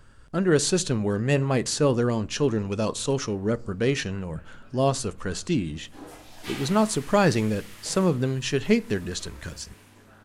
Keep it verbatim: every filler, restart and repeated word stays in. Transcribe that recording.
Under a system where men might sell their own children without social reprobation or loss of prestige, it was not surprising that some of them should hate their distant cousin.